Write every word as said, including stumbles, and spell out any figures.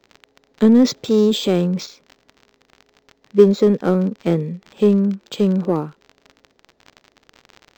Ernest P. Shanks, Vincent Ng, and Heng Cheng Hua.